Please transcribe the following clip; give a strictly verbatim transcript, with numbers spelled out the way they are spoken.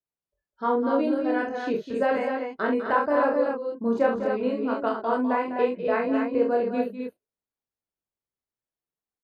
हांव नवीन घरांत शिफ्ट जालें आनी ताका लागून म्हज्या भयणीन म्हाका ऑनलायन एक डायनिंग टेबल गिफ्ट